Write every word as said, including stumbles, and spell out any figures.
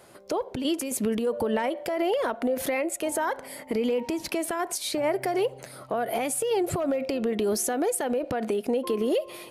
तो प्लीज़ इस वीडियो को लाइक करें, अपने फ्रेंड्स के साथ, रिलेटिव्स के साथ शेयर करें और ऐसी इन्फॉर्मेटिव वीडियो समय समय पर देखने के लिए